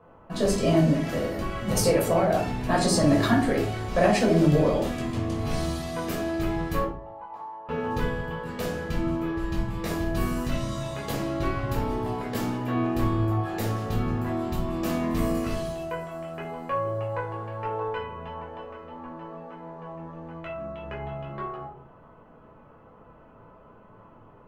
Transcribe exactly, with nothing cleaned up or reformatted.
Just in the, the state of Florida, not just in the country, but actually in the world.